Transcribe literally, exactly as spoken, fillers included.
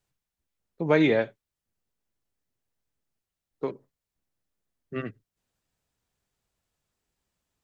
तो वही है। तो हम्म